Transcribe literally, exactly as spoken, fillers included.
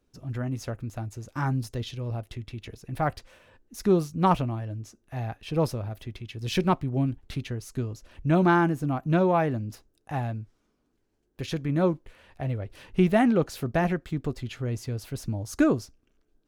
under any circumstances, and they should all have two teachers. In fact, schools not on islands uh, should also have two teachers. There should not be one teacher schools. No man is an no island. Um, there should be no... Anyway, he then looks for better pupil-teacher ratios for small schools.